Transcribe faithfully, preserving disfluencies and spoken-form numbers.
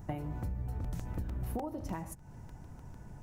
For the test,